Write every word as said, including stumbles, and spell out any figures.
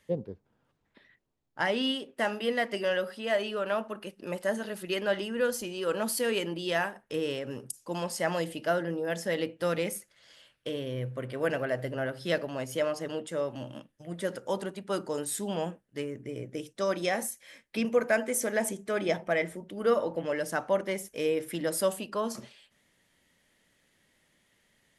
Gente. Ahí también la tecnología, digo, ¿no? Porque me estás refiriendo a libros y digo, no sé hoy en día eh, cómo se ha modificado el universo de lectores, eh, porque bueno, con la tecnología, como decíamos, hay mucho, mu- mucho ot- otro tipo de consumo de, de- de historias. Qué importantes son las historias para el futuro o como los aportes eh, filosóficos